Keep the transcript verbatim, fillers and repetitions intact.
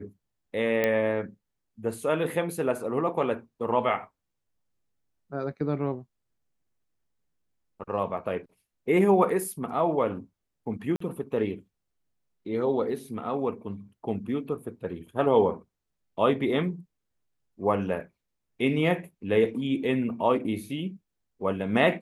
آه ده السؤال الخامس اللي أسأله لك ولا الرابع؟ لا ده كده الرابع. الرابع. طيب، إيه هو اسم أول كمبيوتر في التاريخ؟ إيه هو اسم أول كم- كمبيوتر في التاريخ؟ هل هو اي بي ام، ولا انياك اللي هي اي ان اي اي سي، ولا ماك